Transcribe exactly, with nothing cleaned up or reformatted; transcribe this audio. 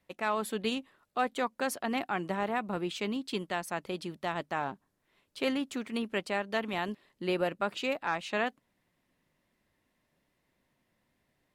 દાયકાઓ સુધી અચોક્કસ અને અણધાર્યા ભવિષ્યની ચિંતા સાથે જીવતા હતા. છેલ્લી ચૂંટણી પ્રચાર દરમિયાન લેબર પક્ષે આ શરત